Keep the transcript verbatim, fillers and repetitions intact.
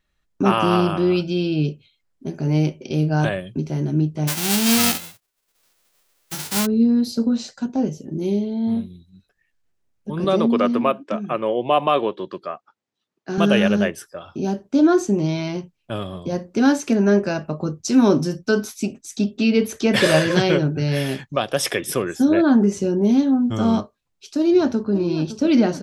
まあ、あ ディーブイディー、なんかね、映あ、は画い。みたいな見たいな。そういう過ごし方ですようね。ん。なんか女の全子だとま然、うた、あん。の、おままごととか、まだやらないああ、ですか？やってますね。うん。やってますけど、なんかやっぱこっちもずっとつき、つきっきりで付き合ってられないので、まあ確かにそうですね。そうなんですよね、本うん。当。一人目は特に一人で遊